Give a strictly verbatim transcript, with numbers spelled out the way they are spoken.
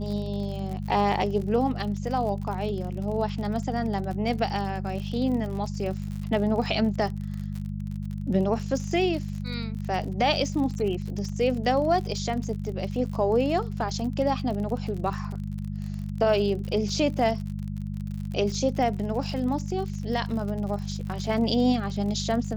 أ أجيب لهم أمثلة واقعية، اللي هو إحنا مثلًا لمّا بنبقى رايحين المصيف، إحنا بنروح إمتى؟ بنروح في الصيف، إمم. فده اسمه صيف، ده الصيف دوّة الشمس بتبقى فيه قوية، فعشان كده إحنا بنروح البحر. طيب الشتا، الشتا بنروح المصيف؟ لأ ما بنروحش، عشان إيه؟ عشان الشمس